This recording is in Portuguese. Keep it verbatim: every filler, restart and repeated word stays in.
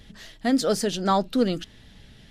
Antes, ou seja, na altura em que